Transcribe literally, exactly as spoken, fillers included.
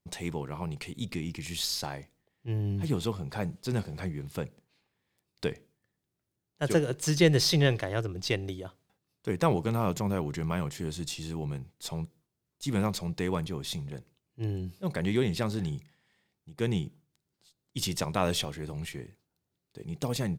table， 然后你可以一个一个去筛。嗯，他有时候很看，真的很看缘分。对，那这个之间的信任感要怎么建立啊？对，但我跟他的状态，我觉得蛮有趣的是，其实我们从基本上从 day one 就有信任。嗯，那种感觉有点像是你，你跟你一起长大的小学同学，对你到现在